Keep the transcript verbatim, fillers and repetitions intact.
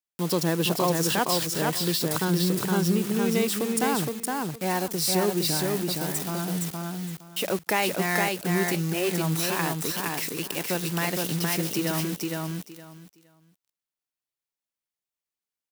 Want dat hebben ze altijd, hebben ze altijd gratis. Dus dat gaan ze, gaan ze niet nu ineens voor betalen. betalen. Ja, dat is ja, zo dat bizar. Is zo bizar. Dat dat dat Als je ook kijkt naar, kijkt naar hoe het in Nederland, Nederland gaat. gaat. Ik, ik, ik heb wel eens meiden geïnterviewd die dan... Die dan, die dan